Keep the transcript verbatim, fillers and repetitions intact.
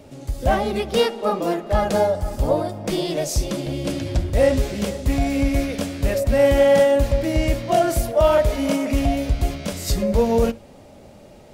Lahir Giekwa markada vote P R C. N P P, National People's Party, symbol